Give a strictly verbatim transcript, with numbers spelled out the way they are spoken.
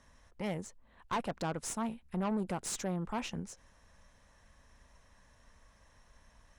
is, I kept out of sight and only got stray impressions.